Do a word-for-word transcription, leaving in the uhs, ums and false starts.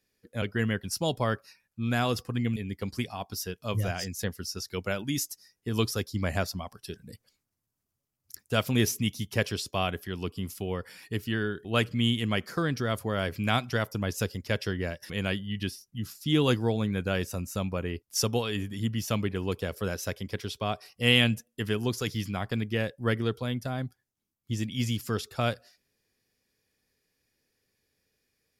uh, Great American Small Park. Now it's putting him in the complete opposite of yes. that in San Francisco. But at least it looks like he might have some opportunity. Definitely a sneaky catcher spot if you're looking for, if you're like me in my current draft where I've not drafted my second catcher yet, and I you just you feel like rolling the dice on somebody, so he'd be somebody to look at for that second catcher spot. And if it looks like he's not going to get regular playing time, he's an easy first cut.